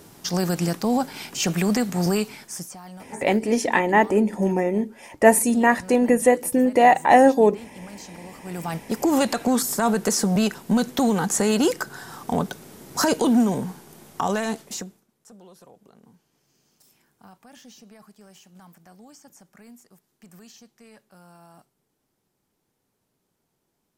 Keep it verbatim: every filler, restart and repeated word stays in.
Endlich einer den Hummeln, dass sie nach den Gesetzen der Aerodynamik Яку ви таку ставите собі мету на цей рік? От, хай одну, але щоб це було зроблено. Перше, що б я хотіла, щоб нам вдалося, це принцип підвищити